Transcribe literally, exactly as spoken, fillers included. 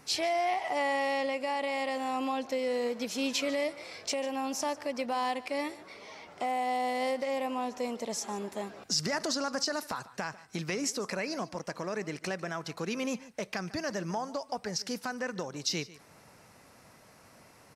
C'è, eh, le gare erano molto difficili, c'erano un sacco di barche eh, ed era molto interessante. Sviatoslav ce l'ha fatta. Il velista ucraino, portacolori del Club Nautico Rimini, è campione del mondo Open Skiff Under dodici.